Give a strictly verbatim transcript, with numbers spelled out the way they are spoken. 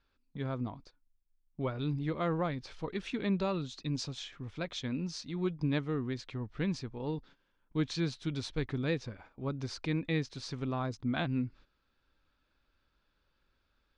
You have not. Well, you are right, for if you indulged in such reflections, you would never risk your principle, which is to the speculator what the skin is to civilized men.